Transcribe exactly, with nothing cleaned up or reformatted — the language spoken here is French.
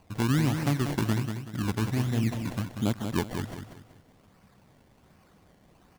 Remis en fin de saison, il rejoint l'Amérique Max Lopez.